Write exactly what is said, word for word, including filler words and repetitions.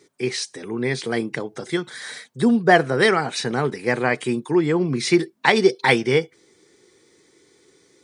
este lunes la incautación de un verdadero arsenal de guerra que incluye un misil aire-aire